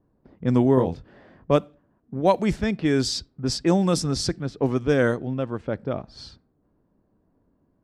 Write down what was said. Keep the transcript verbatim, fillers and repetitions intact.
in the world. But what we think is this illness and the sickness over there will never affect us.